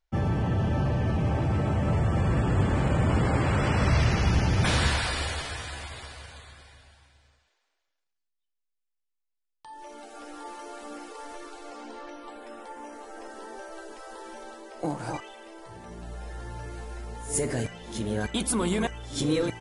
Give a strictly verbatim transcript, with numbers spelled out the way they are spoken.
世界、君はいつも夢、君を